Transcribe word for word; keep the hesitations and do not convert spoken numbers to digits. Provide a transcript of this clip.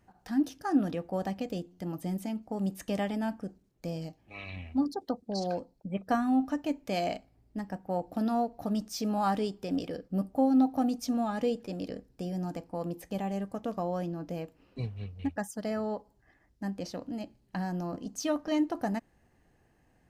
短期間の旅行だけで行っても全然こう見つけられなくって、うん。もうちょっとこう時間をかけて、なんかこうこの小道も歩いてみる、向こうの小道も歩いてみるっていうのでこう見つけられることが多いので、うんうんうん。なんかそれをなんて言うんでしょうね、あのいちおく円とかな